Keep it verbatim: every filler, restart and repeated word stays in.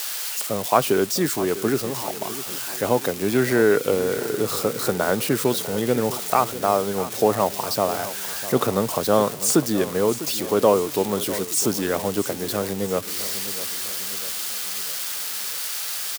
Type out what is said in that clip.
嗯，滑雪的技术也不是很好嘛，然后感觉就是呃很很难去说从一个那种很大很大的那种坡上滑下来，就可能好像刺激也没有体会到有多么就是刺激，然后就感觉像是那个